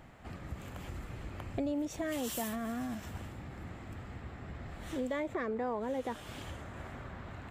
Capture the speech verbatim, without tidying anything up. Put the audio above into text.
อันนี้ไม่ใช่จ้าได้สามดอกอะไรจ้ะ